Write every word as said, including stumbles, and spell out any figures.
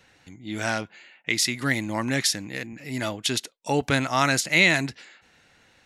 You have A C Green, Norm Nixon, and, you know, just open, honest, and